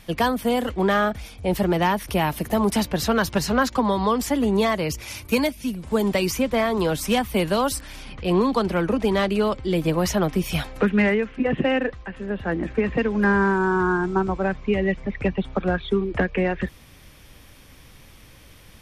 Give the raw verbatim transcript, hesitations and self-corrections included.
El cáncer, una enfermedad que afecta a muchas personas, personas como Montse Liñares. Tiene cincuenta y siete años y hace dos, en un control rutinario, le llegó esa noticia. Pues mira, yo fui a hacer, hace dos años, fui a hacer una mamografía de estas que haces por la Xunta, que haces